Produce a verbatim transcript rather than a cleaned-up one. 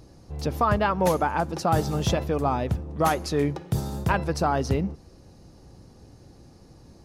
To find out more about advertising on Sheffield Live, write to advertising